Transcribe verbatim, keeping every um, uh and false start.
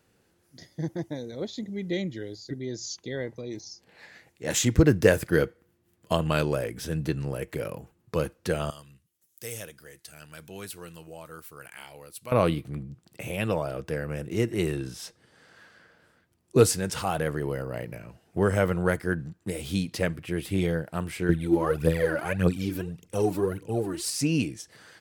The ocean can be dangerous. It can be a scary place. Yeah, she put a death grip on my legs and didn't let go. But um, they had a great time. My boys were in the water for an hour. It's about all you can handle out there, man. It is. Listen, it's hot everywhere right now. We're having record heat temperatures here. I'm sure you are there. I know even over overseas,